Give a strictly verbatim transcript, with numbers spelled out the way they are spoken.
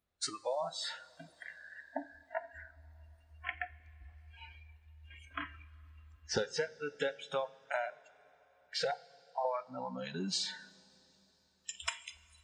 to the boss. So set the depth stop at exact five millimeters.